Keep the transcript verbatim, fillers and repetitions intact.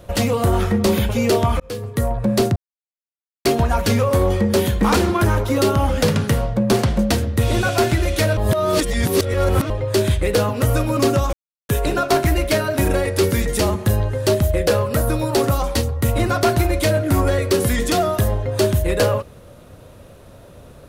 Kio, kio. Mona kio, mani mona kio. Ina bakini kela, eda unatu munuda. Ina bakini kela lirai tu tijo, eda unatu munuda. Ina bakini kela lirai tu tijo, eda.